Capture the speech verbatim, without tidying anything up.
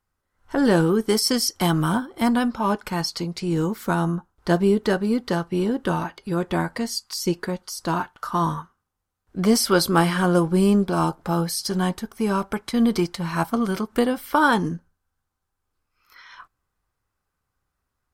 Hello, this is Emma, and I'm podcasting to you from w w w dot your darkest secrets dot com. This was my Halloween blog post, and I took the opportunity to have a little bit of fun.